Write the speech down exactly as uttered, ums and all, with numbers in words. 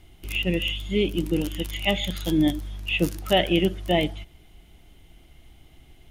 Шәара шәзы игәырӷьаҽҳәашаханы шәыгәқәа ирықәтәааит.